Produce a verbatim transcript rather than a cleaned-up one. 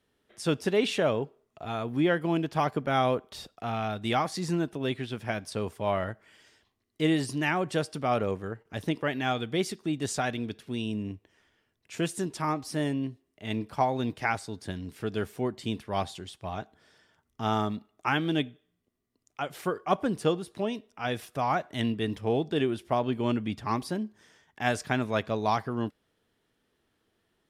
So today's show, uh, we are going to talk about uh, the offseason that the Lakers have had so far. It is now just about over. I think right now they're basically deciding between Tristan Thompson and Colin Castleton for their fourteenth roster spot. Um, I'm going to, for up until this point, I've thought and been told that it was probably going to be Thompson as kind of like a locker room